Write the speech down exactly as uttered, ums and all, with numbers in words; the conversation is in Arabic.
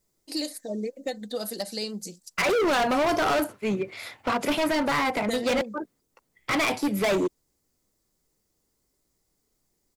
لخفة اللي هي كانت بتبقى في الافلام دي. ايوه ما هو ده قصدي. فهتروحي مثلا بقى تعملي يعني، تمام. انا اكيد زيك.